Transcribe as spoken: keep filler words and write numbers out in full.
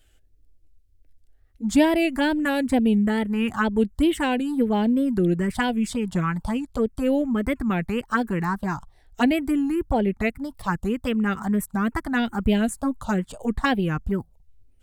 જ્યારે ગામના જમીનદારને આ બુદ્ધિશાળી યુવાનની દુર્દશા વિશે જાણ થઈ તો તેઓ મદદ માટે આગળ આવ્યા અને દિલ્હી પોલિટેકનિક ખાતે તેમના અનુસ્નાતકના અભ્યાસનો ખર્ચ ઉઠાવી આપ્યો.